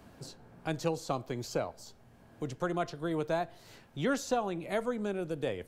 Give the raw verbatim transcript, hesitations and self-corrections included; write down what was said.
until something sells. Would you pretty much agree with that? You're selling every minute of the day. If